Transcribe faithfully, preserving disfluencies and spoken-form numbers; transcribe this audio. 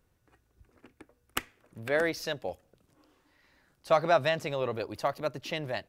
Very simple. Talk about venting a little bit. We talked about the chin vent.